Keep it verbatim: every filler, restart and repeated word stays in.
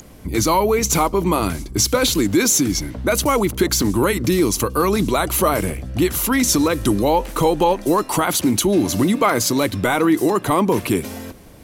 is always top of mind, especially this season. That's why we've picked some great deals for early Black Friday. Get free select DeWalt, Cobalt, or Craftsman tools when you buy a select battery or combo kit.